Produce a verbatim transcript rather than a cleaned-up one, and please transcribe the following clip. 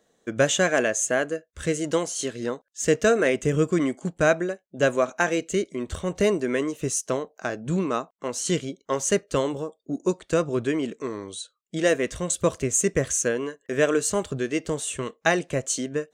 Bachar al-Assad, président syrien, cet homme a été reconnu coupable d'avoir arrêté une trentaine de manifestants à Douma, en Syrie, en septembre ou octobre deux mille onze. Il avait transporté ces personnes vers le centre de détention Al-Khatib